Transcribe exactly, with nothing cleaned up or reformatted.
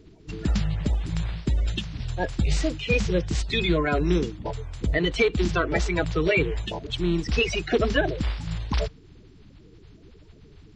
Uh, you said Casey left the studio around noon, and the tape didn't start messing up till later, which means Casey couldn't have done it.